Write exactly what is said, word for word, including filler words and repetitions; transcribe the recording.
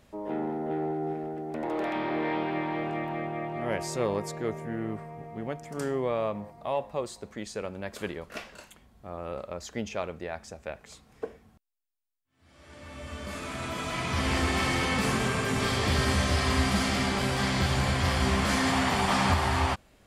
All right, so let's go through. We went through, um, I'll post the preset on the next video, uh, a screenshot of the Axe F X.